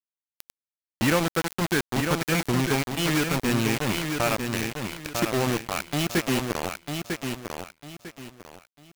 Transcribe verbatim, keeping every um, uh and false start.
이런 이런 동종 이위였던 변이는 사람의 십오 미터 이 세계이므로 이 세계이므로 이 세계이므로